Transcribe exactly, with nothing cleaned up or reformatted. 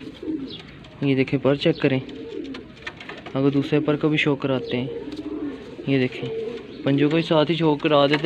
ये देखें पर चेक करें, अगर दूसरे पर को भी शो कराते हैं, ये देखें पंजों को ही साथ ही शो करा देते